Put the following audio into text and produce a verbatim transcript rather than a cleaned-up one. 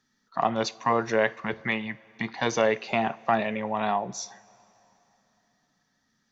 on this project with me because I can't find anyone else.